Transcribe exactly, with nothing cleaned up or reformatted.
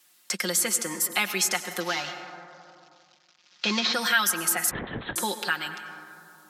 Medical assistance every step of the way. Initial housing assessment and support planning.